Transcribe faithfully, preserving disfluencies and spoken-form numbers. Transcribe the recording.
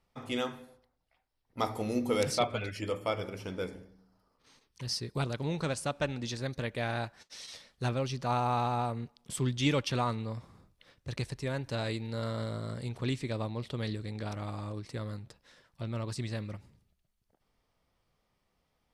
macchina, ma comunque Eh sì. Verstappen è riuscito a fare tre centesimi. Eh sì, guarda, comunque Verstappen dice sempre che la velocità mh, sul giro ce l'hanno, perché effettivamente in, eh, in qualifica va molto meglio che in gara ultimamente, o almeno così mi sembra.